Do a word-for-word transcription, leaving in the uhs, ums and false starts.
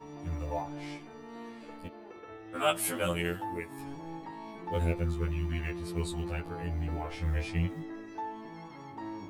in the wash. If you're not familiar with what happens when you leave a disposable diaper in the washing machine,